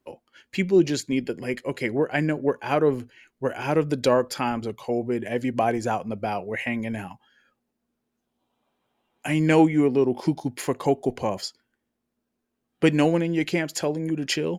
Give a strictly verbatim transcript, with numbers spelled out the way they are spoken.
People just need to like, okay, we're I know we're out of we're out of the dark times of COVID. Everybody's out and about. We're hanging out. I know you're a little cuckoo for Cocoa Puffs, but no one in your camp's telling you to chill.